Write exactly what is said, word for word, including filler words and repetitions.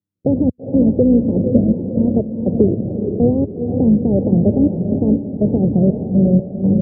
ก็คือมันจะมีความเสี่ยงมากกว่าปกติเพราะว่าต่างฝ่ายต่างก็ต้องทำในส่วนของ